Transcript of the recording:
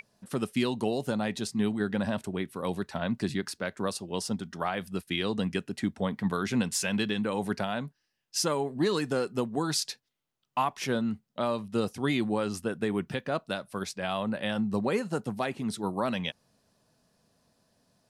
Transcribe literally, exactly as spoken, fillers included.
for the field goal, then I just knew we were going to have to wait for overtime because you expect Russell Wilson to drive the field and get the two-point conversion and send it into overtime. So really the the worst option of the three was that they would pick up that first down. And the way that the Vikings were running it,